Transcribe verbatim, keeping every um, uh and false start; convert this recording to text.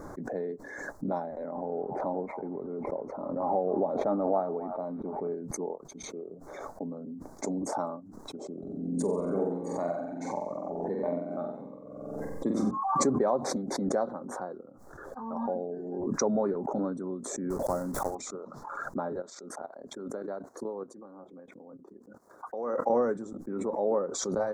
配奶，然后餐后水果就是早餐。然后晚上的话，我一般就会做就是我们中餐，就是做肉菜炒，然后配白饭，就就比较挺挺家常菜的。然后周末有空了就去华人超市买一下食材，就是在家做基本上是没什么问题的。偶尔偶尔就是比如说偶尔实在